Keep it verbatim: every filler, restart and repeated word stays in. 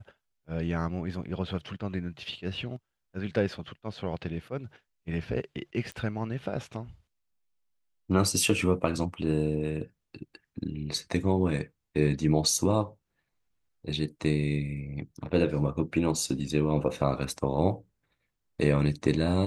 Euh, il y a un, mo- ils ont, ils reçoivent tout le temps des notifications. Résultat, ils sont tout le temps sur leur téléphone. Et l'effet est extrêmement néfaste, hein. Non, c'est sûr, tu vois, par exemple, euh, c'était quand, ouais, euh, dimanche soir, j'étais, en fait, avec ma copine, on se disait, ouais, on va faire un restaurant. Et on était là,